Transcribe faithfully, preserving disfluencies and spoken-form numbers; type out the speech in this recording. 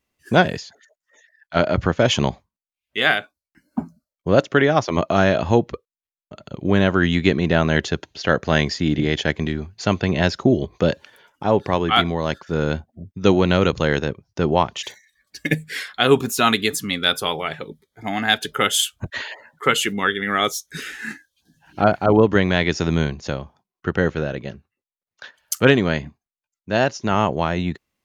Nice. A, a professional. Yeah. Well, that's pretty awesome. I hope uh, whenever you get me down there to start playing C E D H, I can do something as cool. But I will probably be I, more like the the Winota player that, that watched. I hope it's not against me. That's all I hope. I don't want to have to crush crush your marketing, Ross. I, I will bring maggots of the moon, so prepare for that again. But anyway, that's not why you